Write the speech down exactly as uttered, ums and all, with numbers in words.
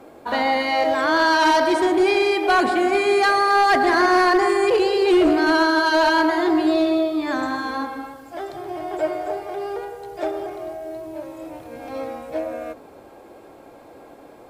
पहला जिस दी बख्शिया जान ईमान मियां